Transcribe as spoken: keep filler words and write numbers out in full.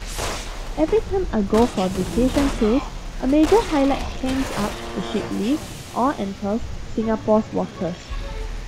Every time I go for a vacation cruise, a major highlight hangs up the ship leaves or enters Singapore's waters.